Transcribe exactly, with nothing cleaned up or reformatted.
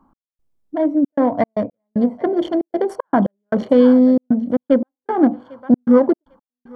Mas então, é isso que tá me deixando interessada. Eu achei achei bacana. Um jogo